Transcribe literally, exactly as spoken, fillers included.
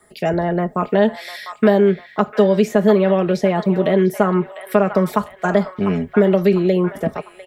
flickvän eller partner. Men att då vissa tidningar valde att säga att hon bodde ensam för att de fattade. Mm. Men de ville inte fatta.